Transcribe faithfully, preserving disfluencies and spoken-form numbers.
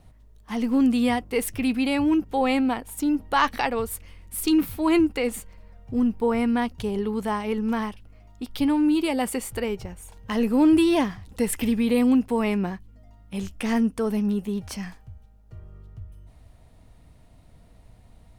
Algún día te escribiré un poema sin pájaros, sin fuentes, un poema que eluda el mar y que no mire a las estrellas. Algún día te escribiré un poema, el canto de mi dicha.